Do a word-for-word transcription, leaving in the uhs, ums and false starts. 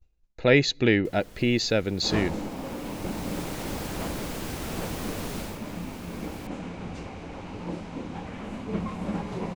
Place blue at P seven soon.